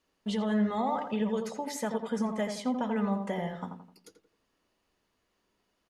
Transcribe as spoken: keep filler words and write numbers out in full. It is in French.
Environnement, il retrouve sa représentation parlementaire.